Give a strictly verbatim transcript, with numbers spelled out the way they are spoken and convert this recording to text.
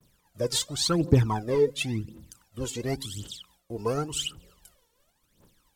da discussão permanente dos direitos humanos,